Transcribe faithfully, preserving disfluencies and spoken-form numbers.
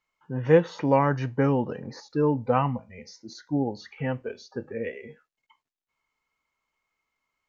This large building still dominates the school's campus today.